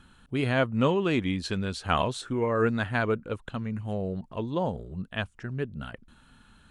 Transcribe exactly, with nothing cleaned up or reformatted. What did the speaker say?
We have no ladies in this house who are in the habit of coming home alone after midnight.